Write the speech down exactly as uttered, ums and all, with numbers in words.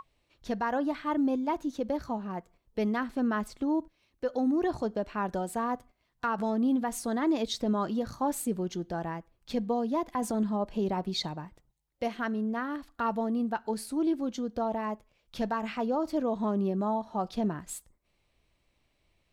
که برای هر ملتی که بخواهد به نحو مطلوب به امور خود بپردازد قوانین و سنن اجتماعی خاصی وجود دارد که باید از آنها پیروی شود. به همین نحو قوانین و اصولی وجود دارد که بر حیات روحانی ما حاکم است.